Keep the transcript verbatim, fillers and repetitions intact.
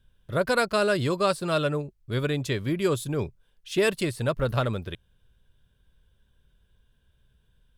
రకరకాల యోగాసనాలను వివరించే వీడియోస్ ను షేర్ చేసిన ప్రధానమంత్రి